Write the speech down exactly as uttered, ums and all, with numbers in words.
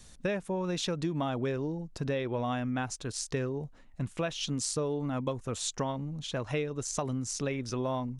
Therefore they shall do my will, today while I am master still, and flesh and soul, now both are strong, shall hale the sullen slaves along.